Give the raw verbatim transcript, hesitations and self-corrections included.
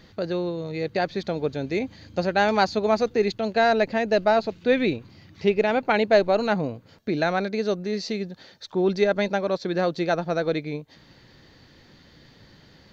जो ये tap system करछंती तो सेटा आम मासक मास तीस टंका लेखाएं देबा सत्वे भी ठीक रे आम पानी पाई पारू ना पिला माने टिके जल्दी स्कूल जावाई असुविधा होची गाधा फादा करिकी